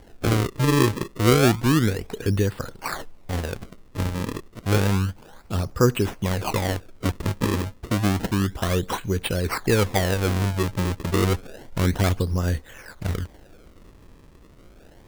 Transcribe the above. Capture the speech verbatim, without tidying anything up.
uh, really do make a difference. Uh, then uh, purchased myself P V C pipes, which I still have on top of my uh,